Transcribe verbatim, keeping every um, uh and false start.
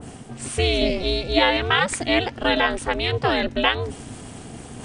Sí, y, y además el relanzamiento del plan